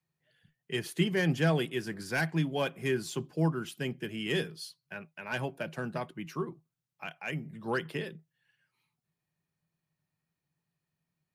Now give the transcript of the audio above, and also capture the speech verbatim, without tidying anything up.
if Steve Angeli is exactly what his supporters think that he is, and, and I hope that turns out to be true, I, I great kid.